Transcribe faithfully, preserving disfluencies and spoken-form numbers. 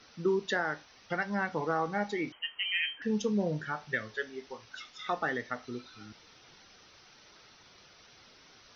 ดูจากพนักงานของเราน่าจะอีกครึ่งชั่วโมงครับเดี๋ยวจะมีคนเข้าไปเลยครับคุณลูกค้า